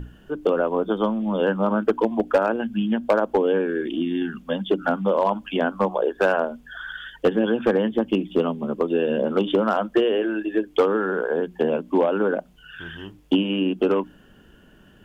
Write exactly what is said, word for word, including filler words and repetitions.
Por eso son eh, nuevamente convocadas las niñas para poder ir mencionando o ampliando esa esas referencias que hicieron, bueno, porque lo hicieron antes el director este, actual, ¿verdad? Uh-huh. Y pero